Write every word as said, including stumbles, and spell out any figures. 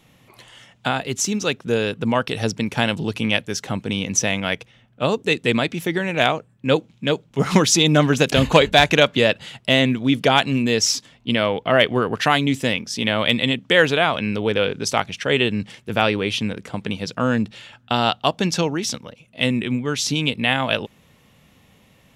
Uh, it seems like the the market has been kind of looking at this company and saying like, oh, they, they might be figuring it out. Nope, nope. We're, we're seeing numbers that don't quite back it up yet. And we've gotten this, you know, all right, we're we're trying new things, you know, and, and it bears it out in the way the, the stock is traded and the valuation that the company has earned uh, up until recently. And, and we're seeing it now at